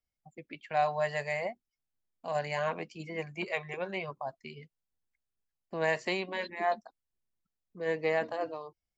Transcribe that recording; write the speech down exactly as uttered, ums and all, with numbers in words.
काफ़ी पिछड़ा हुआ जगह है और यहाँ पे चीज़ें जल्दी अवेलेबल नहीं हो पाती हैं। तो वैसे ही मैं गया था मैं गया था गाँव